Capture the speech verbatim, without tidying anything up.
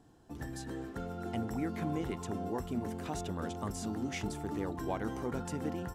And we're committed to working with customers on solutions for their water productivity,